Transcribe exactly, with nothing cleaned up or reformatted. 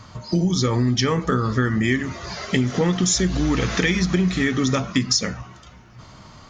Usa um jumper vermelho enquanto segura três brinquedos da Pixar.